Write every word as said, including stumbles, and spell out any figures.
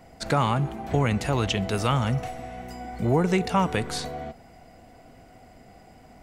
God or intelligent design, worthy topics,